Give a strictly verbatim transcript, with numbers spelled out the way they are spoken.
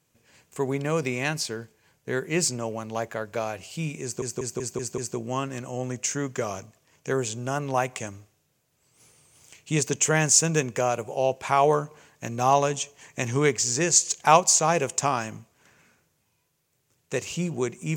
For we know the answer. There is no one like our God. He is the, is the, is the, is the, is the, is the one and only true God. There is none like him. He is the transcendent God of all power and knowledge, and who exists outside of time, that he would even